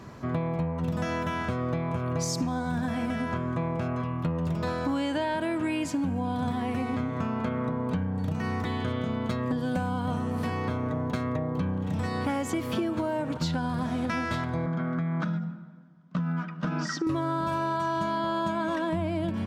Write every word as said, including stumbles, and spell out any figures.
Smile without a reason why. Love as if you were a child. Smile